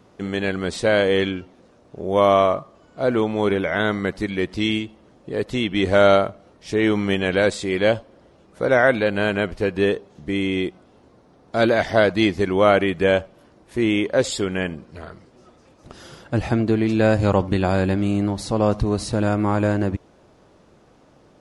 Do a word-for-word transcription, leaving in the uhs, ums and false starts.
من المسائل والأمور العامة التي يأتي بها شيء من الأسئلة، فلعلنا نبتدئ بالأحاديث الواردة في السنن. نعم. الحمد لله رب العالمين، والصلاة والسلام على نبي